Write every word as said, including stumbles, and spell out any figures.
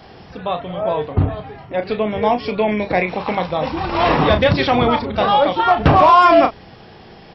Se bat unul cu altul. E acția domnul înalt și domnul care e cu costum Adidas. Ia, vezi și așa mă uiți, uitați-vă. Doamnă!